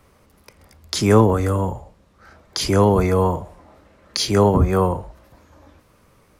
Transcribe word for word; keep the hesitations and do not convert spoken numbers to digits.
귀여워요, 귀여워요, 귀여워요.